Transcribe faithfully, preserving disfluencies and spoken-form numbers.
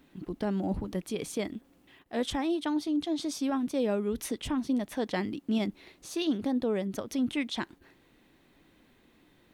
不断模糊的界限。而传艺中心正是希望借由如此创新的策展理念，吸引更多人走进剧场。